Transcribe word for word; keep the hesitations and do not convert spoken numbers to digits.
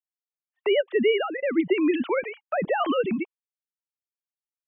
Stay up to date on everything newsworthy by downloading the